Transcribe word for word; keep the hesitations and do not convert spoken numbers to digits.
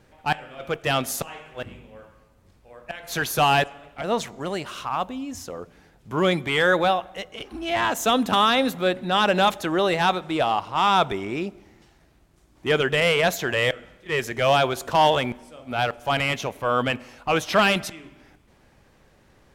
I don't know, I put down cycling or or exercise. Are those really hobbies? Or brewing beer? Well, it, it, yeah, sometimes, but not enough to really have it be a hobby. The other day, yesterday, or two days ago, I was calling some that financial firm, and I was trying to